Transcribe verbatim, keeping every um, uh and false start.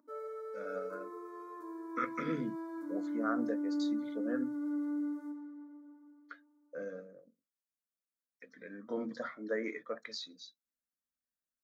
آه وفي عندك يا سيدي كمان آه الجون بتاعهم ده إيكار كاسياس.